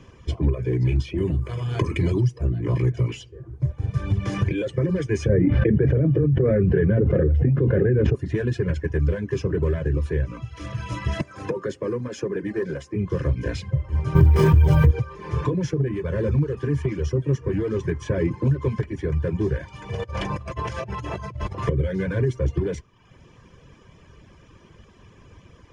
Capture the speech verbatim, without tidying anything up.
como la de Mención, porque me gustan los retos. Las Palomas de Sai empezarán pronto a entrenar para las cinco carreras oficiales en las que tendrán que sobrevolar el océano. Pocas palomas sobreviven las cinco rondas. ¿Cómo sobrellevará la número trece y los otros polluelos de Tsai una competición tan dura? ¿Podrán ganar estas duras